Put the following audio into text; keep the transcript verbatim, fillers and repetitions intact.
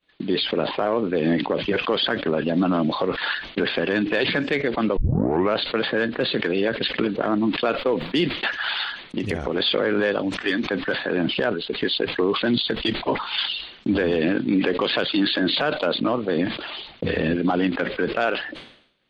disfrazado de cualquier cosa que la llaman a lo mejor preferente. Hay gente que cuando las preferentes se creía que es que le daban un trato V I P y que yeah. por eso él era un cliente preferencial. Es decir, se producen ese tipo de, de cosas insensatas, ¿no? De, eh, de malinterpretar